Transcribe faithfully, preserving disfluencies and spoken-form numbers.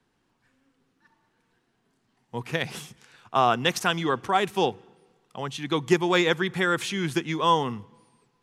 Okay. Uh, next time you are prideful, I want you to go give away every pair of shoes that you own.